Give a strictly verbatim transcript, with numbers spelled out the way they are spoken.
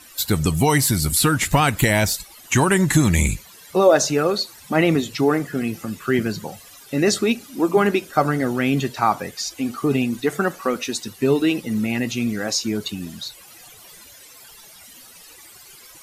Of the Voices of Search podcast, Jordan Cooney. Hello, S E Os. My name is Jordan Cooney from Previsible. And this week, we're going to be covering a range of topics, including different approaches to building and managing your S E O teams.